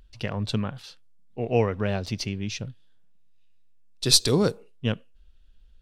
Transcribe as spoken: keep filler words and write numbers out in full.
to get onto maths or, or a reality T V show? Just do it. Yep.